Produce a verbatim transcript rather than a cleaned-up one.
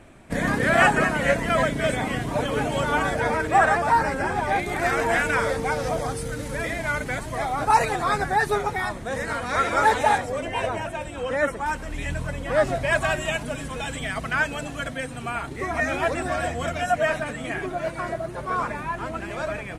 பேசாதீங்கன்னு சொல்லி சொல்லாதீங்க. அப்ப நாங்க வந்து உங்ககிட்ட பேசணுமா? ஒருவேளை பேசாதீங்க.